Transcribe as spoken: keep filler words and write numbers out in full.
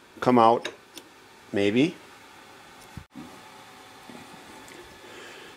come out, maybe.